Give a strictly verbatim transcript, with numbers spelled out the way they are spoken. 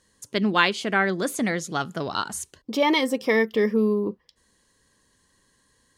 And why should our listeners love the Wasp? Jana is a character who